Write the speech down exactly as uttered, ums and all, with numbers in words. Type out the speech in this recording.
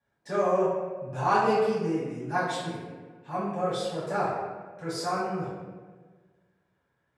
तो भाग्य की देवी लक्ष्मी हम पर स्वतः प्रसन्न